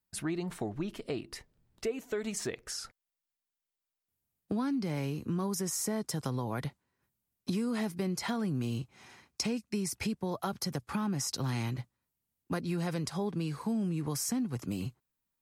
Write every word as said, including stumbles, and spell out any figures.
Reading for week eight, day thirty-six. One day Moses said to the Lord, "You have been telling me, take these people up to the promised land, but you haven't told me whom you will send with me.